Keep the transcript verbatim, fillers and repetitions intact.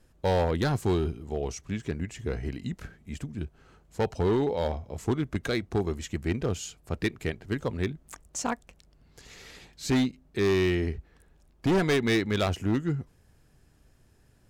Og jeg har fået vores politiske analytiker Helle Ib i studiet for at prøve at, at få lidt begreb på, hvad vi skal vente os fra den kant. Velkommen, Helle. Tak. Se, øh, det her med, med, med Lars Løkke